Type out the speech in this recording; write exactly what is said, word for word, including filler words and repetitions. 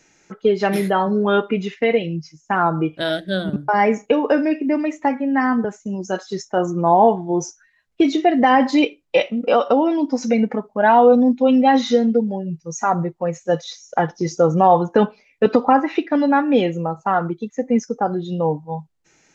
porque já me dá um up diferente, sabe? Aham. Mas eu, eu meio que dei uma estagnada, assim, nos artistas novos, que de verdade, é, eu, ou eu não tô sabendo procurar, ou eu não tô engajando muito, sabe, com esses artis- artistas novos. Então, eu tô quase ficando na mesma, sabe? O que que você tem escutado de novo?